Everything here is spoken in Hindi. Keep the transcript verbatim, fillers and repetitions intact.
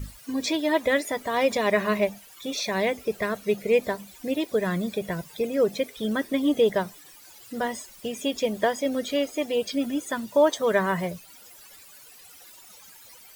मुझे यह डर सताए जा रहा है कि शायद किताब विक्रेता मेरी पुरानी किताब के लिए उचित कीमत नहीं देगा। बस इसी चिंता से मुझे इसे बेचने में संकोच हो रहा है।